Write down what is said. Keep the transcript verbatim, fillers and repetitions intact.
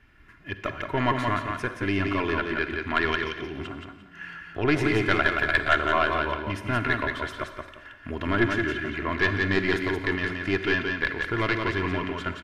että aikoo maksaa itse liian kalliina pidetyt majoituskulunsa. Poliisi ei tällä hetkellä epäile laivaa mistään rikoksesta. Muutama yksityishenkilö on tehnyt mediasta lukemiensa tietojen perusteella rikosilmoituksen